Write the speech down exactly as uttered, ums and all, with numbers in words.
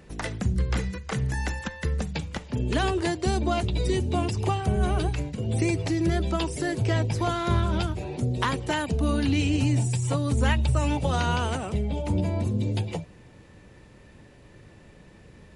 Langue de bois, tu penses quoi? Si tu ne penses qu'à toi, à ta police, aux accents rois.